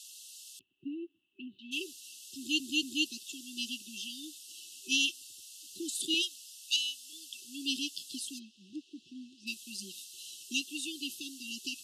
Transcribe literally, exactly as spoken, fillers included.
peut ouvrir pour élever les factures numériques de gens et construire un monde numérique qui soit beaucoup plus inclusif. L'inclusion des femmes dans la tech